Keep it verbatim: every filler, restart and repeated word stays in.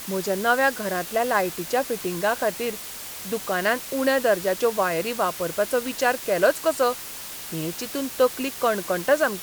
म्हज्या नव्या घरांतल्या लायटीच्या फिटिंगाखातीर दुकानान उण्या दर्ज्याच्यो वायरी वापरपाचो विचार केलोच कसो हें चिंतून तकली कणकणटा सामकी.